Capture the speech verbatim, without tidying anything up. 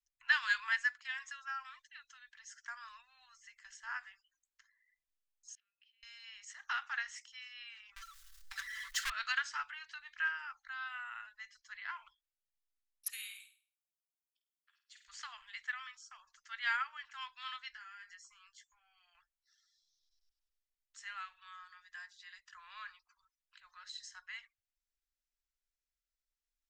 Não, eu, mas é porque antes eu usava muito o YouTube pra escutar música, sabe? E, sei lá, parece que. Tipo, agora eu só abro o YouTube pra, pra ver tutorial. Sim. Tipo, só, literalmente só. Tutorial ou então alguma novidade, assim, tipo, sei lá, alguma novidade de eletrônico que eu gosto de saber.